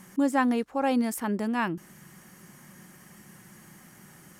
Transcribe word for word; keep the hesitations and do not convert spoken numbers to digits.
मोजाङै फरायनो सान्दों आं.